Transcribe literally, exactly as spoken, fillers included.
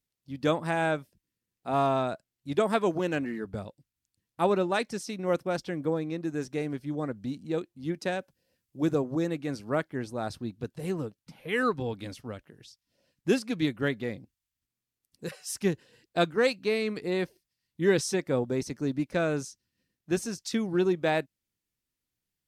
You don't have uh, you don't have a win under your belt. I would have liked to see Northwestern going into this game, if you want to beat U T E P, with a win against Rutgers last week, but they looked terrible against Rutgers. This could be a great game. This could, a great game if you're a sicko, basically, because this is two really bad